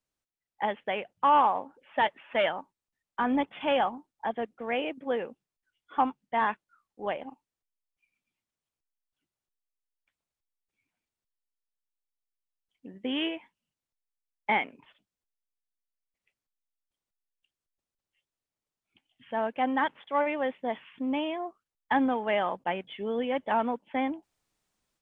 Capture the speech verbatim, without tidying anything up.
as they all set sail on the tail of a gray-blue humpback whale. The end. So again, that story was The Snail and the Whale by Julia Donaldson.